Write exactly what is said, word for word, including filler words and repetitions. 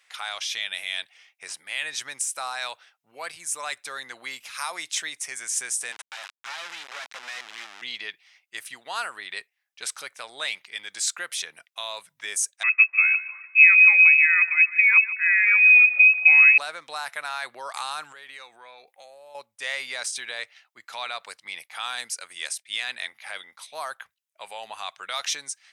Kyle Shanahan, his management style, what he's like during the week, how he treats his assistant. I highly recommend you read it. If you want to read it, just click the link in the description of this episode. Levin Black and I were on Radio Row all day yesterday. We caught up with Mina Kimes of E S P N and Kevin Clark of Omaha Productions.